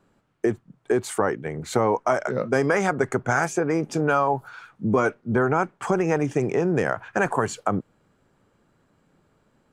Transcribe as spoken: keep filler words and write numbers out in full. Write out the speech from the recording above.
it it's frightening. So I, yeah. they may have the capacity to know, but they're not putting anything in there. And of course, I'm